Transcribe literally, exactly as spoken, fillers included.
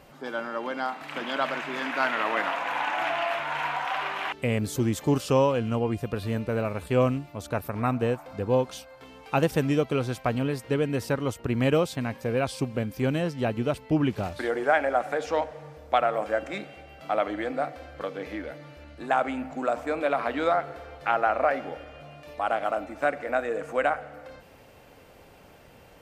Enhorabuena, señora presidenta, enhorabuena. En su discurso, el nuevo vicepresidente de la región, Óscar Fernández, de Vox, ha defendido que los españoles deben de ser los primeros en acceder a subvenciones y ayudas públicas. Prioridad en el acceso para los de aquí a la vivienda protegida. La vinculación de las ayudas al arraigo para garantizar que nadie de fuera